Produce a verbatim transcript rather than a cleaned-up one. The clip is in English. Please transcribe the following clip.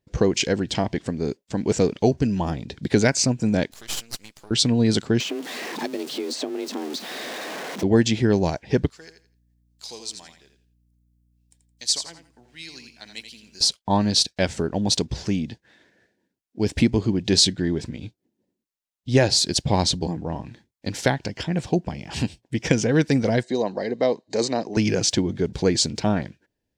approach every topic from the from with an open mind, because that's something that Christians, me personally as a Christian, I've been accused so many times. The word you hear a lot: hypocrite, closed-minded. And so I'm really I'm making this honest effort, almost a plead, with people who would disagree with me. Yes, it's possible I'm wrong. In fact, I kind of hope I am, because everything that I feel I'm right about does not lead us to a good place in time.